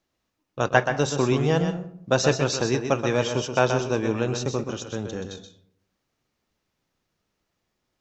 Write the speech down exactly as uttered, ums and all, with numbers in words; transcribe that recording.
L'atac de Solingen va ser precedit per diversos casos de violència contra estrangers.